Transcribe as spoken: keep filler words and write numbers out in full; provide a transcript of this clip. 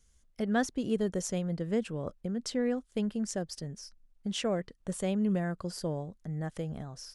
It must be either the same individual, immaterial thinking substance, in short, the same numerical soul and nothing else.